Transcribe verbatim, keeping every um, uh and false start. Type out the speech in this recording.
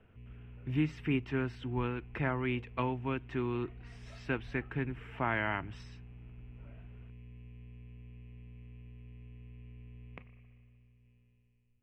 These features were carried over to subsequent firearms.